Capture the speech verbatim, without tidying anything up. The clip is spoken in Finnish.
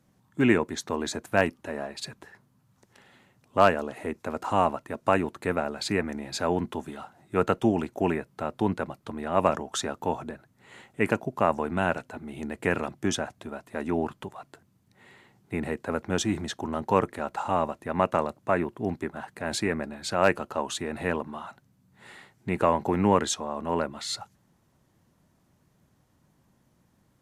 Yliopistolliset väittäjäiset. Laajalle heittävät haavat ja pajut keväällä siemeniensä untuvia, joita tuuli kuljettaa tuntemattomia avaruuksia kohden, eikä kukaan voi määrätä, mihin ne kerran pysähtyvät ja juurtuvat. Niin heittävät myös ihmiskunnan korkeat haavat ja matalat pajut umpimähkään siemenensä aikakausien helmaan. Niin kauan kuin nuorisoa on olemassa.